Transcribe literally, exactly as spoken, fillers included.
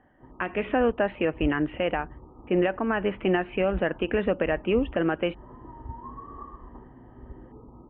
Aquesta dotació financera tindrà com a destinació els articles operatius del mateix